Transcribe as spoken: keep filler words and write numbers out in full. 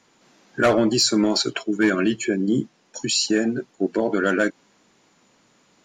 L'arrondissement se trouvait en Lituanie prussienne, au bord de la Laguë.